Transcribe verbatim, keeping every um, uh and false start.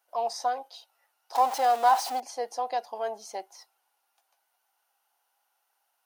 en cinq, trente et un mars mille sept cent quatre-vingt-dix-sept.